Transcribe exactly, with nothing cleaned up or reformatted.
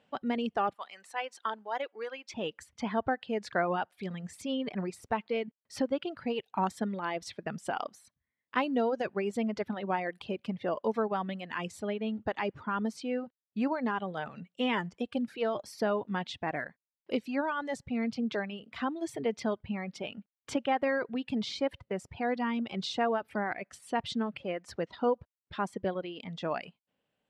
Many thoughtful insights on what it really takes to help our kids grow up feeling seen and respected so they can create awesome lives for themselves. I know that raising a differently wired kid can feel overwhelming and isolating, but I promise you, you are not alone, and it can feel so much better. If you're on this parenting journey, come listen to Tilt Parenting. Together, we can shift this paradigm and show up for our exceptional kids with hope, possibility, and joy.